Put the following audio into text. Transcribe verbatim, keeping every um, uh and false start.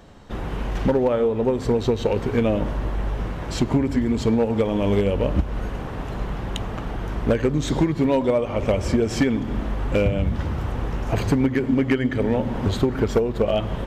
mar waayo labada sano soo socotay ina security inuu soo ogolana laga yaabaa laakiin duu security noo ogolaada xataa siyaasiyiin afti ma gelin karno dastuurka sababtoo ah